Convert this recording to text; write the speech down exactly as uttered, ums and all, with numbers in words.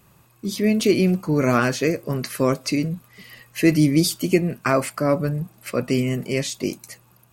Ich wünsche ihm Courage und Fortune für die wichtigen Aufgaben, vor denen er steht.